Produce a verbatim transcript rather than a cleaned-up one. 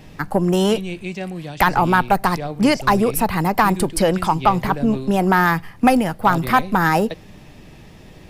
คมนี้การออกมาประกาศยืดอายุสถานการณ์ฉุกเฉินของกองทัพเมียนมาไม่เหนือความคาดหมาย